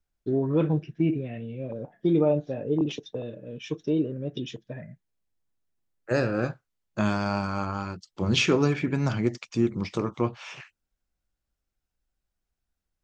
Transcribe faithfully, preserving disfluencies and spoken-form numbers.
وغيرهم كتير يعني. احكي لي بقى انت ايه اللي شفت شفت ايه الانميات اللي شفتها يعني. آه آه طب معلش والله في بينا حاجات كتير مشتركة.